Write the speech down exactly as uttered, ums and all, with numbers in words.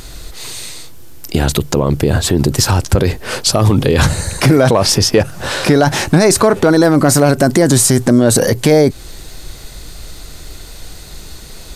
ihastuttavampia syntetisaattorisoundeja, kyllä. Klassisia. Kyllä. No hei, Scorpionin levyn kanssa lähdetään tietysti sitten myös keikkaan.